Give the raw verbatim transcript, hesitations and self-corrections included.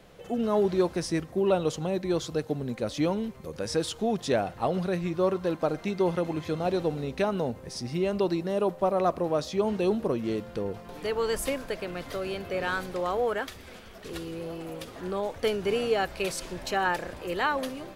Un audio que circula en los medios de comunicación donde se escucha a un regidor del Partido Revolucionario Dominicano exigiendo dinero para la aprobación de un proyecto. Debo decirte que me estoy enterando ahora y no tendría que escuchar el audio.